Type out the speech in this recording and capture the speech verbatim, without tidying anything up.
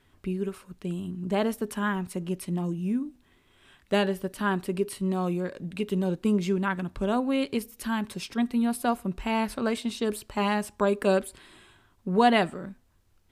beautiful thing. That is the time to get to know you. That is the time to get to know your, get to know the things you're not going to put up with. It's the time to strengthen yourself from past relationships, past breakups, whatever.